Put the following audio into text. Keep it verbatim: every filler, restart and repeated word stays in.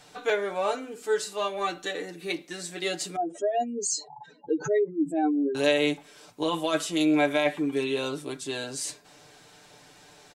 What's up, everyone? First of all, I want to dedicate this video to my friends, the Craven family. They love watching my vacuum videos, which is